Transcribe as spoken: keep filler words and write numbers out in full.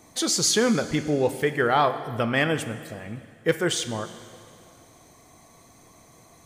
Just assume that people will figure out the management thing if they're smart.